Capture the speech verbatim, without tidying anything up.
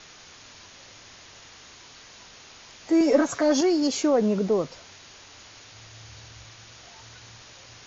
Ты расскажи еще анекдот.